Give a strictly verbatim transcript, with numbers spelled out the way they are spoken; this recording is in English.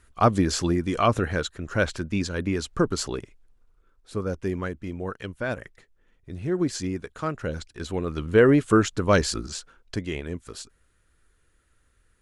Obviously, the author has contrasted these ideas purposely, so that they might be more emphatic. And here we see that contrast is one of the very first devices to gain emphasis.